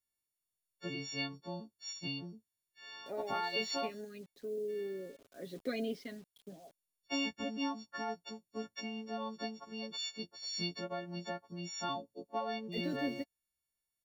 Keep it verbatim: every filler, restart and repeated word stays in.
por exemplo. Ou achas que é muito to initian small? Eu estou a dizer